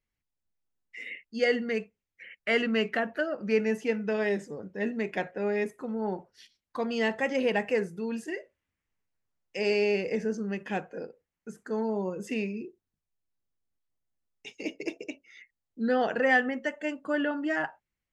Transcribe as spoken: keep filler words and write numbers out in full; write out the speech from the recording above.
Y el me el mecato viene siendo eso. Entonces, el mecato es como comida callejera que es dulce, eh, eso es un mecato. Es como sí. No, realmente acá en Colombia